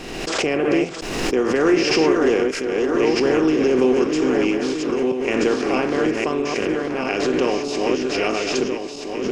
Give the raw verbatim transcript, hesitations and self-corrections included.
canopy. They're very short-lived. They rarely live over two weeks, and their primary function as adults is just to